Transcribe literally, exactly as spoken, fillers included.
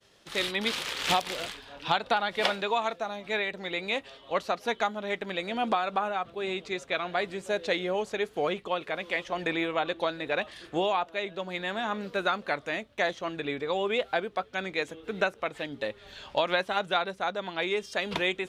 Cell में भी आप हर तरह के बंदे को हर तरह के रेट मिलेंगे और सबसे कम रेट मिलेंगे। मैं बार बार आपको यही चीज़ कह रहा हूँ भाई, जिसे चाहिए हो सिर्फ वही कॉल करें, कैश ऑन डिलीवरी वाले कॉल नहीं करें। वो आपका एक दो महीने में हम इंतज़ाम करते हैं कैश ऑन डिलीवरी का, वो भी अभी पक्का नहीं कह सकते, दस परसेंट है। और वैसे आप ज़्यादा से ज़्यादा मंगाइए, इस टाइम रेट